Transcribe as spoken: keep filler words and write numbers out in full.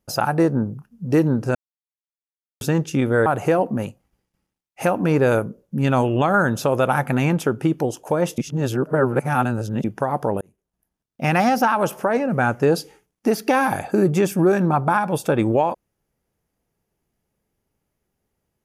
So I didn't, didn't uh, present you very, God help me. Help me to, you know, learn so that I can answer people's questions properly. And as I was praying about this, this guy who had just ruined my Bible study walked